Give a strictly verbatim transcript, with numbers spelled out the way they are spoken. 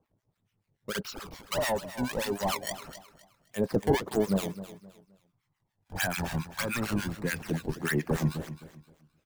But it's spelled B A Y L, and it's a pretty cool name. Yeah, man, that name is destined for great things.